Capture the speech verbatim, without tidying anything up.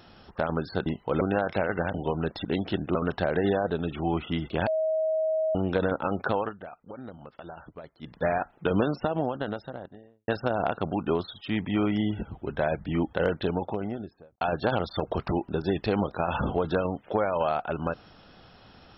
ta majalisar walau ne tare da gwamnati ɗinkin na tarayya da na jihohi ke ganin an kawar da wannan matsala baki daya. Domin samun wannan nasara ne yasa aka bude wasu cibiyoyi guda biyu tare da taimakon UNICEF a jihar Sokoto da zai taimaka wajen koyawa almajiri